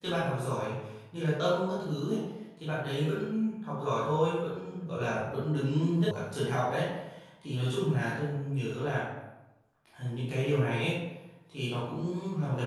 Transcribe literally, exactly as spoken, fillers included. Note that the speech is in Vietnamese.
Khi bạn học giỏi như là Tâm các thứ ấy, thì bạn đấy vẫn học giỏi thôi, vẫn, gọi là, vẫn đứng nhất ở trường học đấy. Thì nói chung là tôi nhớ là, à, những cái điều này ấy, thì nó cũng là một cái